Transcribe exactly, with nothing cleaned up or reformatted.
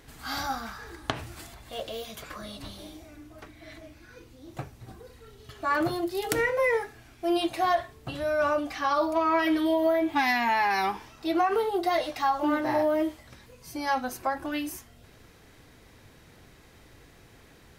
It is pretty. Mommy, do you remember when you cut your um towel on one? Wow. Do you remember when you cut your towel on one? See all the sparklies?